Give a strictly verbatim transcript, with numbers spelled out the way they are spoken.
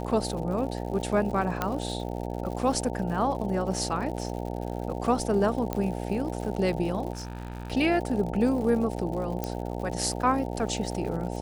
across the road which ran by the house, across the canal on the other side, across the level green field that lay beyond, clear to the blue rim of the world, where the sky touches the earth.